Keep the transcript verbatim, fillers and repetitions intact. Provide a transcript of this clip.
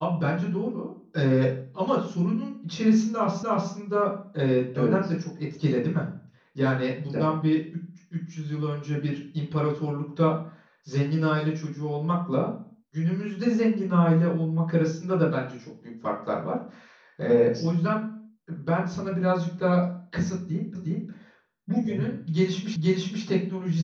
Abi bence doğru. Eee, ama sorunun içerisinde aslında aslında, eee, dönem de Evet. çok etkili, değil mi? Yani Evet. bundan bir üç üç yüz yıl önce bir imparatorlukta zengin aile çocuğu olmakla günümüzde zengin aile olmak arasında da bence çok büyük farklar var. Eee, o Evet. yüzden ben sana birazcık daha kısıtlayayım, diyeyim. Hı hı. Bugünün gelişmiş gelişmiş teknolojisi